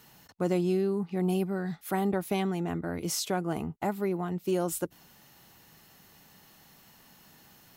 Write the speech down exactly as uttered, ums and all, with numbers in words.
Whether you, your neighbor, friend, or family member is struggling, everyone feels the